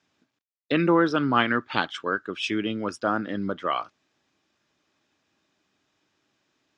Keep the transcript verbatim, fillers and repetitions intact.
Indoors and minor patchwork of shooting was done in Madras.